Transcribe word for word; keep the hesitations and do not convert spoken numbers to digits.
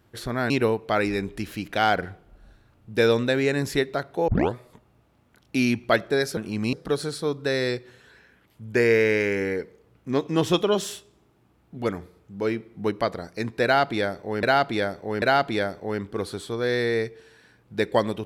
personal miro para identificar de dónde vienen ciertas cosas y parte de eso y mis procesos de de no, nosotros bueno voy voy para atrás en terapia o en terapia o en terapia o en proceso de de cuando tú